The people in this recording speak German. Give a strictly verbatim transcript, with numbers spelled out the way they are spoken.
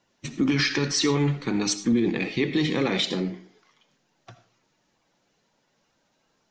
Die Tiefbügelstation kann das Bügeln erheblich erleichtern.